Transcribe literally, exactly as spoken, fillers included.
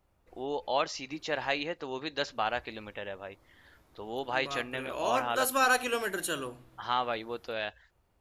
वो और सीधी चढ़ाई है तो वो भी दस बारह किलोमीटर है भाई, तो वो भाई चढ़ने में और दस बारह किलोमीटर चलो। हाँ भाई वो तो है।